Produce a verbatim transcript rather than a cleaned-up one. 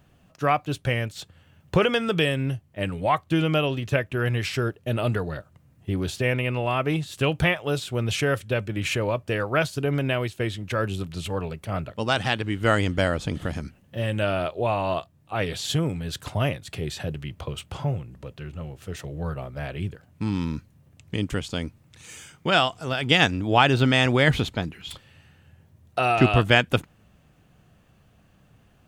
dropped his pants, put him in the bin, and walked through the metal detector in his shirt and underwear. He was standing in the lobby, still pantless, when the sheriff's deputies show up. They arrested him, and now he's facing charges of disorderly conduct. Well, that had to be very embarrassing for him. And uh, while I assume his client's case had to be postponed, but there's no official word on that either. Hmm. Interesting. Well, again, why does a man wear suspenders? Uh, to prevent the